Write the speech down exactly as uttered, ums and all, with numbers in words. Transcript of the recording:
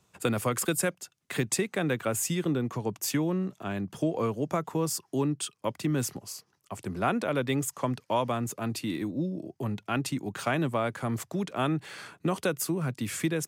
Sein Erfolgsrezept? Kritik an der grassierenden Korruption, ein Pro-Europa-Kurs und Optimismus. Auf dem Land allerdings kommt Orbáns Anti-E U- und Anti-Ukraine-Wahlkampf gut an. Noch dazu hat die Fidesz